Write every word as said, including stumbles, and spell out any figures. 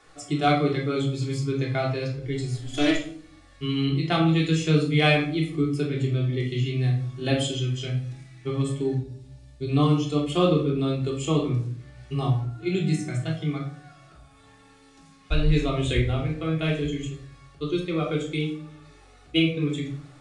Skidaku i tak dalej, żeby zrobić sobie te karty, respektive sześć. I tam ludzie też się rozwijają i wkrótce będziemy robili jakieś inne, lepsze rzeczy. Po prostu pnąć do przodu, pnąć do przodu. No i ludziska z takim mak. Fajnie się z wami żegna, więc pamiętajcie oczywiście, do czystej łapeczki, piękny lucik.